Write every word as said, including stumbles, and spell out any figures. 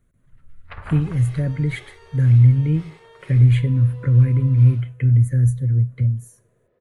He established the Lilly tradition of providing aid to disaster victims.